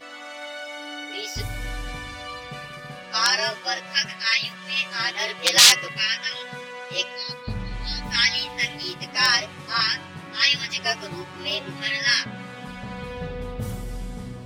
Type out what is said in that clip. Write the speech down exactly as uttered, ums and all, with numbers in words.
आयु में आदर मिला दुकान एक साली संगीतकार आयोजक रूप में उभरला।